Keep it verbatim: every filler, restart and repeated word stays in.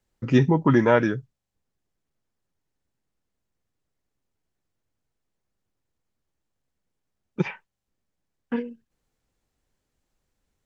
Masoquismo culinario.